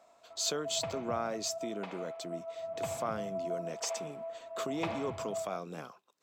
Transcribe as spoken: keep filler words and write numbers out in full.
Search the Rise Theater directory to find your next team. Create your profile now.